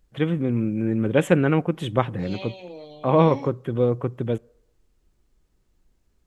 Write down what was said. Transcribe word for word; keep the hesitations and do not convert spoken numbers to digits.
اترفد من من المدرسه ان انا ما كنتش بحضر، يعني كنت اه ياه. كنت ب... كنت